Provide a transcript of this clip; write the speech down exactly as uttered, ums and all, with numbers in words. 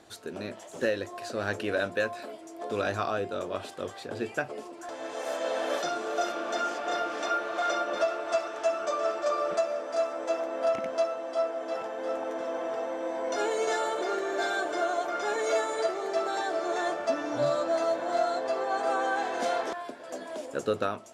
Niin teillekin se on vähän kivempi, että tulee ihan aitoja vastauksia sitten. Ja tota,